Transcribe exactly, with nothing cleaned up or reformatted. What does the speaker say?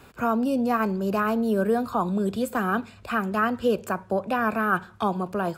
พร้อมยืนยันไม่ได้มีเรื่องของมือที่สามทางด้านเพจจับโป๊ะดาราออกมาปล่อย